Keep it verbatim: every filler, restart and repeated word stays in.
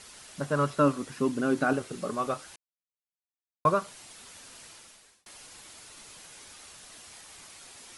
مثلا هو اشتغل فوتوشوب، ناوي يتعلم في البرمجه برمجه